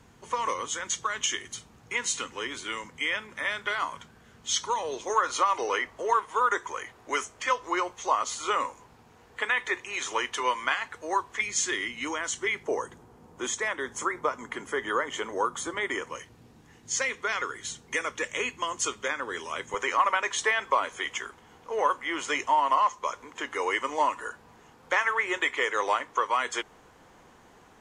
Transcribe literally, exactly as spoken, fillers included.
Photos and spreadsheets. Instantly zoom in and out. Scroll horizontally or vertically with Tilt Wheel Plus Zoom. Connect it easily to a Mac or P C U S B port. The standard three-button configuration works immediately. Save batteries. Get up to eight months of battery life with the automatic standby feature, or use the on-off button to go even longer. Battery indicator light provides it.